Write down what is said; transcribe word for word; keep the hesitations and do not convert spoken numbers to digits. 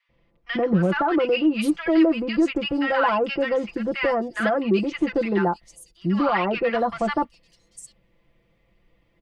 ನನ್ನ ಹೊಸ ಮನೆಗೆ ಇಷ್ಟೊಳ್ಳೆ ವಿದ್ಯುತ್ ಫಿಟ್ಟಿಂಗ್ಗಳ ಆಯ್ಕೆಗಳು ಸಿಗುತ್ತೆ ಅಂತ ನಾನು ನಿರೀಕ್ಷಿಸಿರಲಿಲ್ಲ. ಇದು ಆಯ್ಕೆಗಳ ಹೊಸ